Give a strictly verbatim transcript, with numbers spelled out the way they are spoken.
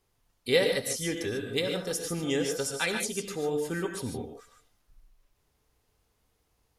Er erzielte während des Turniers das einzige Tor für Luxemburg.